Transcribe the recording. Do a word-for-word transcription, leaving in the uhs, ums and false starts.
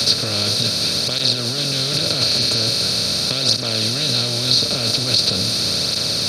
described by the renowned architect Razvan Rezaouz at Weston.